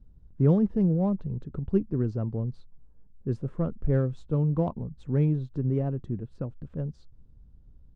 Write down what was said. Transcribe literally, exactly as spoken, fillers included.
The only thing wanting to complete the resemblance is the front pair of stone gauntlets raised in the attitude of self-defense.